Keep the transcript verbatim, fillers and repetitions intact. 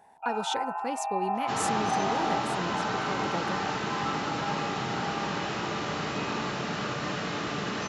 I will show the place where we met as soon as you will, Excellency, replied the beggar.